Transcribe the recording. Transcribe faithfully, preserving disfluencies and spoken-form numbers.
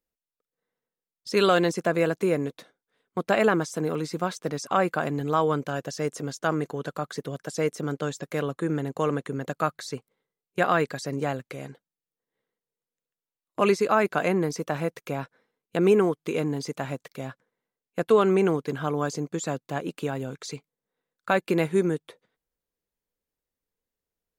Silloin en sitä vielä tiennyt, mutta elämässäni olisi vastedes aika ennen lauantaita seitsemäs tammikuuta kaksituhattaseitsemäntoista kello kymmenen kolmekymmentäkaksi ja aika sen jälkeen. Olisi aika ennen sitä hetkeä ja minuutti ennen sitä hetkeä, ja tuon minuutin haluaisin pysäyttää ikiajoiksi. Kaikki ne hymyt,